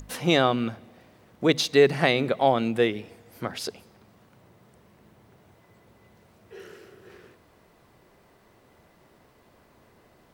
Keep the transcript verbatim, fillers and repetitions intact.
him which did hang on thee. Mercy.